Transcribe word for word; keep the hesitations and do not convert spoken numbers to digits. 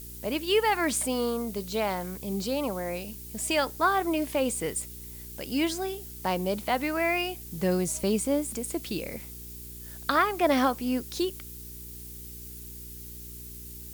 But if you've ever seen the gym in January, you'll see a lot of new faces. But usually, by mid-February, those faces disappear. I'm gonna help you keep